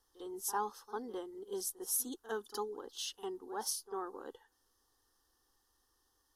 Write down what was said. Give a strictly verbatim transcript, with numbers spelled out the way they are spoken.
In South London is the seat of Dulwich and West Norwood.